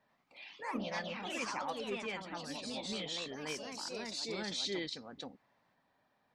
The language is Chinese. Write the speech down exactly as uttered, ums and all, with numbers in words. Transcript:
那你呢？你还会想要推荐他们什么面食类的吗？无论是什么种